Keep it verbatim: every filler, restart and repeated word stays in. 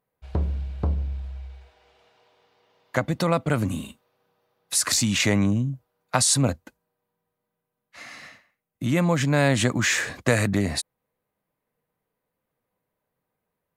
Kapitola první. Vzkříšení a smrt. Je možné, že už tehdy